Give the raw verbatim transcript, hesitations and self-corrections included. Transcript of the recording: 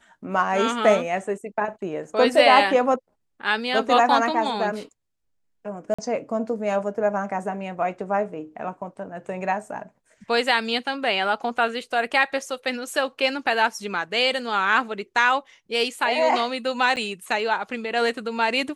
Mas Aham. tem essas simpatias. Quando Pois chegar aqui, é. eu vou, A minha vou te avó levar na conta um casa da. monte. Pronto, quando, che- quando tu vier, eu vou te levar na casa da minha avó e tu vai ver. Ela contando, é tão engraçado. Pois é, a minha também. Ela conta as histórias que a pessoa fez não sei o quê num pedaço de madeira, numa árvore e tal, e aí saiu o É, nome do marido, saiu a primeira letra do marido,